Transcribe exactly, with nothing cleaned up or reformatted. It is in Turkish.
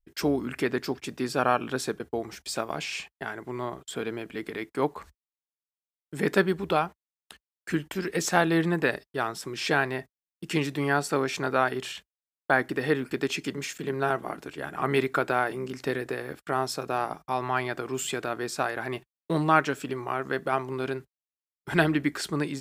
çoğu ülkede çok ciddi zararlara sebep olmuş bir savaş. Yani bunu söylemeye bile gerek yok. Ve tabii bu da kültür eserlerine de yansımış. Yani İkinci Dünya Savaşı'na dair belki de her ülkede çekilmiş filmler vardır. Yani Amerika'da, İngiltere'de, Fransa'da, Almanya'da, Rusya'da vesaire. Hani onlarca film var ve ben bunların önemli bir kısmını iz-